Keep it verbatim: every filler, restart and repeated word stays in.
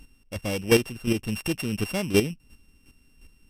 if I had waited for the Constituent Assembly,